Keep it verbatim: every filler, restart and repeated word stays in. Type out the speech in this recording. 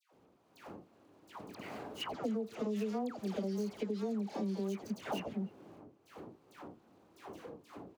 Доктор убивал, когда был перезвонит, он был очень страшный.